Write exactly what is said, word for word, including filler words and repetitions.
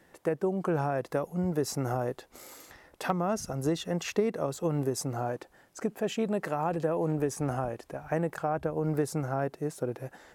der Dunkelheit, der Unwissenheit. Tamas an sich entsteht aus Unwissenheit. Es gibt verschiedene Grade der Unwissenheit. Der eine Grad der Unwissenheit ist, oder der